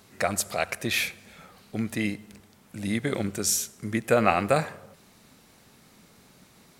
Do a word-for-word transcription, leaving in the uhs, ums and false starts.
ganz praktisch um die Liebe, um das Miteinander.